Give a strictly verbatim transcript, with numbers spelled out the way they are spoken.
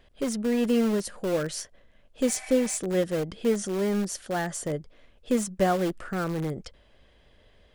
His breathing was hoarse, his face livid, his limbs flaccid, his belly prominent.